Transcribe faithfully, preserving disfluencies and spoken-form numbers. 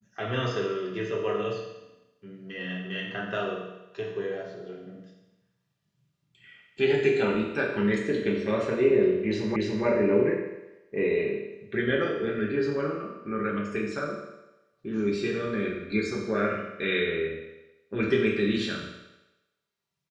Al menos el Gears of War dos me, me ha encantado. Qué juegas realmente. Fíjate que ahorita con este, el que les va a salir, el Gears of War, Gears of War Reloaded, eh, primero, bueno, el Gears of War uno lo remasterizaron y lo hicieron el Gears of War eh, Ultimate Edition.